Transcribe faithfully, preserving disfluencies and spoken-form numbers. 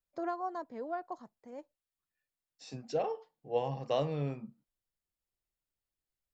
또라거나 배우 할 것 같아. 진짜? 와, 나는